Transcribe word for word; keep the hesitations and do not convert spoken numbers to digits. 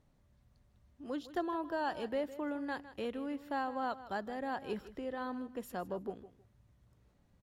މުޖްތަމަޢުގައި އެބޭފުޅުންނަށް އެރުވިފައިވާ ޤަދަރާއި އިޙްތިރާމުގެ ސަބަބުން